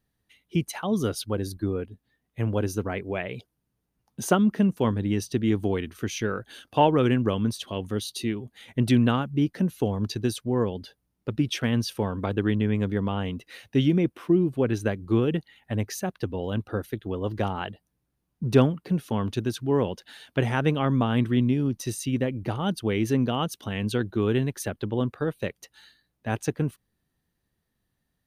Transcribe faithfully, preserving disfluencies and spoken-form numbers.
He tells us what is good and what is the right way. Some conformity is to be avoided for sure. Paul wrote in Romans twelve, verse two, "And do not be conformed to this world, but be transformed by the renewing of your mind, that you may prove what is that good and acceptable and perfect will of God." Don't conform to this world, but having our mind renewed to see that God's ways and God's plans are good and acceptable and perfect. That's a conformity